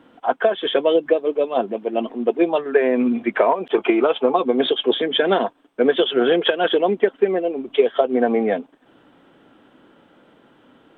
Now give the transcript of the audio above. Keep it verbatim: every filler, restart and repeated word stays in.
הקש ששבר את גב על גמל, אנחנו מדברים על דיכאון של קהילה שלמה במשך שלושים שנה, במשך שלושים שנה שלא מתייחסים אלינו כאחד מן המניין.